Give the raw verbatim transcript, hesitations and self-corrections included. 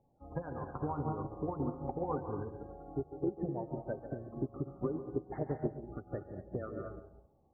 ten or twenty or forty cores in it, with asymmetric sections, it could break the petabyte per second stereo.